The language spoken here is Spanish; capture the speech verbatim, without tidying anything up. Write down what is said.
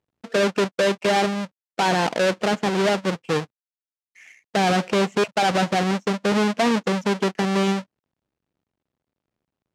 creo que puede quedar para otra salida porque la verdad que sí, para pasar un tiempo juntas, entonces yo también